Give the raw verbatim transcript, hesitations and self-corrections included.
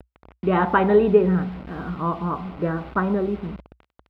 they are finally dead, huh? Uh, or, or they are finally